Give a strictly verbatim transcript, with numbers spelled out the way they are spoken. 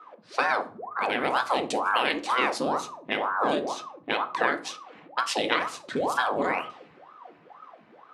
So, they were looking to find castles, and woods, and parks, and chaos to the world.